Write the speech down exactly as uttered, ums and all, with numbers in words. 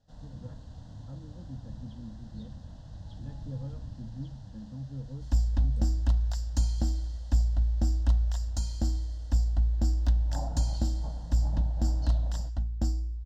Amoureux de sa vision bruyère, l'acquéreur se doute d'un dangereux rival.